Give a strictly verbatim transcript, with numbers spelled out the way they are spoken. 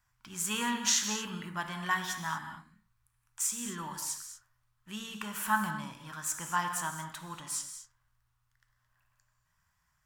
Die Seelen schweben über den Leichnam, ziellos, wie Gefangene ihres gewaltsamen Todes.